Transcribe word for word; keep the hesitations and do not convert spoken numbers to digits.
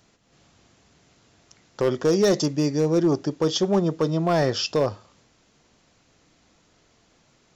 Только я тебе говорю, ты почему не понимаешь, что...